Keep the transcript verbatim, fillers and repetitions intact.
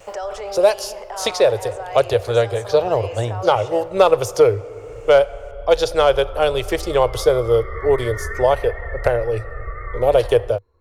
Indulging so that's six out of ten. I definitely don't get it because I don't know what it means. No, well, none of us do. But I just know that only fifty-nine percent of the audience like it, apparently. And I don't get that.